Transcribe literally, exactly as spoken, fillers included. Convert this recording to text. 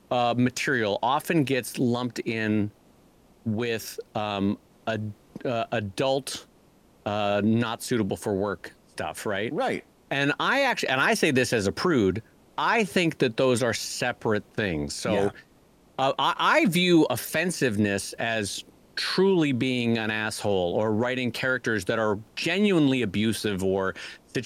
uh, material often gets lumped in with um, a, uh, adult, uh, not suitable for work stuff, right? Right. And I actually, and I say this as a prude, I think that those are separate things. So yeah. uh, I, I view offensiveness as truly being an asshole or writing characters that are genuinely abusive or